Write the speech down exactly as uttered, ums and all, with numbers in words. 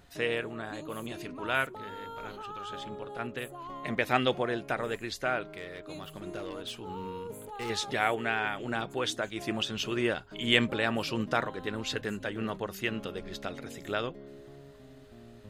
Hacer una economía circular, que para nosotros es importante, empezando por el tarro de cristal, que como has comentado es un es ya una, una apuesta que hicimos en su día, y empleamos un tarro que tiene un setenta y uno por ciento de cristal reciclado.